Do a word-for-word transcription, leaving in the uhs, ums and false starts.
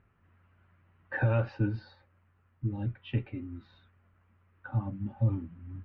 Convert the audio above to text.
Curses, like chickens, come home.